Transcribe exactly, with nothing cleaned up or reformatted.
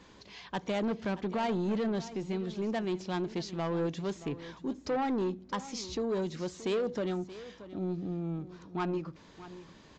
Até no próprio Guaíra nós fizemos lindamente lá no festival Eu de Você. O Tony assistiu o Eu de Você, o Tony é um, um, um, um amigo